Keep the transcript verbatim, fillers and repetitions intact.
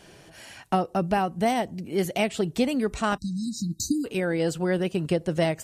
uh, about that is actually getting your population to areas where they can get the vaccine.